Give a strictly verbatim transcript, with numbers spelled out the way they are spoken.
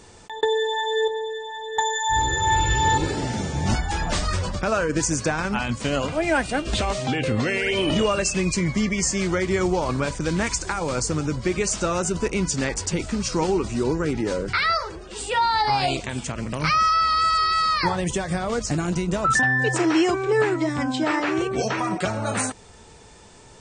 Hello, this is Dan. And Phil. What are you like, Chocolate ring. You are listening to B B C Radio one, where for the next hour, some of the biggest stars of the internet take control of your radio. Ow, Charlie! I am Charlie McDonald. Ah! My name's Jack Howard. And I'm Dean Dobbs. It's a Leo Pluro, Dan, Charlie.